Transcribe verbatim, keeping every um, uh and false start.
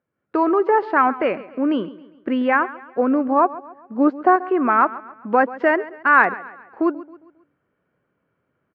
ᱛᱚᱱᱩᱡᱟ ᱥᱟᱶᱛᱮ ᱩᱱᱤ ᱯᱨᱤᱭᱟ, ᱚᱱᱩᱵᱷᱚᱵ, ᱜᱩᱥᱛᱟᱠᱤ ᱢᱟᱯᱷ, ᱵᱚᱪᱪᱚᱱ ᱟᱨ ᱠᱷᱩᱫ